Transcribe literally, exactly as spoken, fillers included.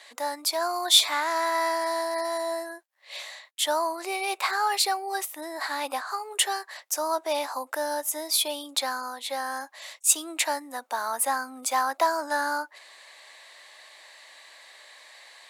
的纠缠。昼里里涛儿向我四海的航船，左背后各自寻找着青春的宝藏，找到了